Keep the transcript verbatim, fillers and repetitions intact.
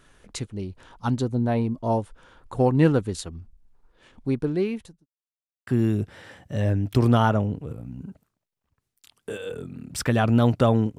actively under the name of Kornilovism. We believed que um, tornaram um, um, se calhar não tão